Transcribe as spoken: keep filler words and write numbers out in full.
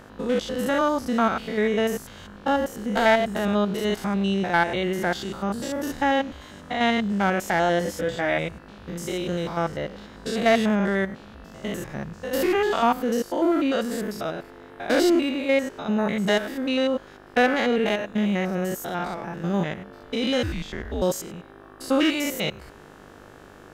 which the demos do not carry this, but the guide demo did tell me that it is actually called a server's head and not a stylus, which I mistakenly called it. So you guys remember, it is a pen. So if you're off of this overview of the server's book, I wish to give you guys a more in-depth review, but I'm not able to get any guys on this laptop at the moment. Maybe in the future, we'll see. So what do you guys think?